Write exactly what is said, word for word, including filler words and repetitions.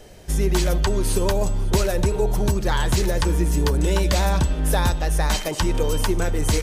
Silila mpuso ola ndingokhuta zinazo zizioneka saka saka ntchito simabeze